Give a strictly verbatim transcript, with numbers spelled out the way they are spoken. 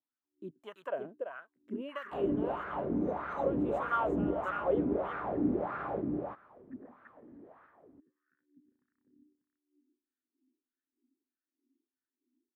इत्यत्र क्रीडकेन कुक्कुरशिशुना